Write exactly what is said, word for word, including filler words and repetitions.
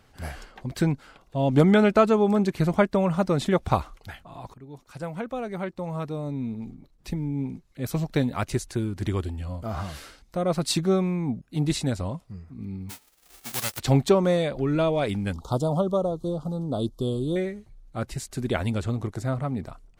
네. 아무튼 어, 면면을 따져보면 이제 계속 활동을 하던 실력파, 네. 아, 그리고 가장 활발하게 활동하던 팀에 소속된 아티스트들이거든요. 아하. 따라서 지금 인디씬에서 음. 음, 정점에 올라와 있는 가장 활발하게 하는 나이대의 아티스트들이 아닌가 저는 그렇게 생각을 합니다.